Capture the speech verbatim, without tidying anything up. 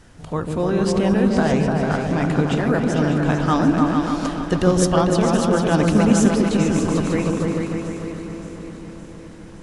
Portfolio standards by uh, my co-chair, Representative Cut Holland. The bill's sponsor has worked on a committee substitute incorporating